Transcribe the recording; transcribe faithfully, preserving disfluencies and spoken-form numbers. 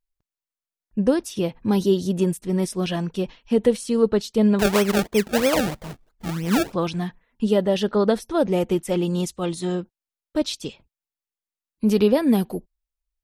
Дотье, моей единственной служанке, это в силу почтенного возраста километра. Мне несложно. Я даже колдовство для этой цели не использую. Почти. Деревянная кукла.